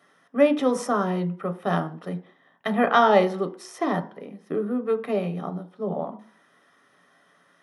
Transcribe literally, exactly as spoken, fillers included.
Rachel sighed profoundly, and her eyes looked sadly through her bouquet on the floor.